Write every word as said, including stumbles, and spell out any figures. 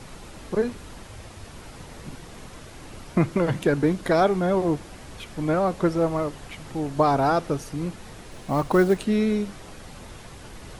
Oi? Que é bem caro, né? O, tipo, não é uma coisa uma- tipo barata assim. É uma coisa que